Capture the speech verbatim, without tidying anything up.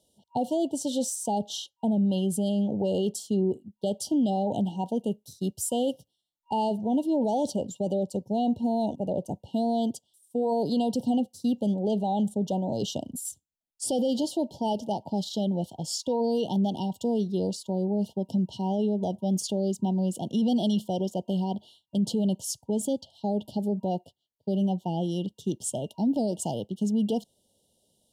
I feel like this is just such an amazing way to get to know and have like a keepsake of one of your relatives, whether it's a grandparent, whether it's a parent, for, you know, to kind of keep and live on for generations. So they just replied to that question with a story, and then after a year, Storyworth will compile your loved one's stories, memories, and even any photos that they had into an exquisite hardcover book, creating a valued keepsake. I'm very excited because we gift